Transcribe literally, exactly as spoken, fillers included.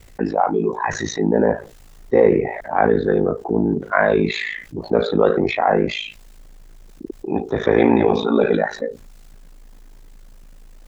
عايز اعمله، حاسس ان انا تايه، عارف زي ما تكون عايش وفي نفس الوقت مش عايش. انت فاهمني؟ وصل لك الاحساس؟